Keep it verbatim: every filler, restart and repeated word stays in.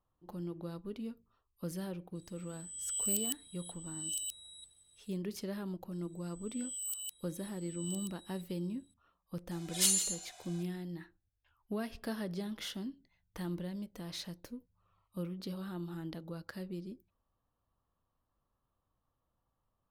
mukono gwa buryo oze aha ruguuto rwa square y'okubanza, hindukira aha mukono gwa buryo oze ahari Lumumba Avenue otambure mita kikumi ana. Waahika aha junction tambura mita ashatu orugyeho aha muhanda gwa kabiri